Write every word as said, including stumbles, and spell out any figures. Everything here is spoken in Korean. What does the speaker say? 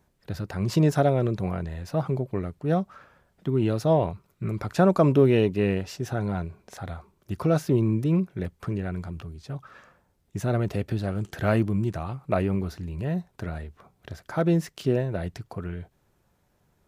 그래서 당신이 사랑하는 동안에서 한 곡 골랐고요. 그리고 이어서 음, 박찬욱 감독에게 시상한 사람, 니콜라스 윈딩 레픈이라는 감독이죠. 이 사람의 대표작은 드라이브입니다. 라이언 고슬링의 드라이브. 그래서 카빈스키의 나이트콜을